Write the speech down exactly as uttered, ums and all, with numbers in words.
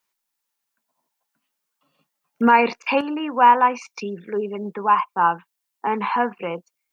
Mae'r teulu welais ti flwyddyn diwethaf yn hyfryd.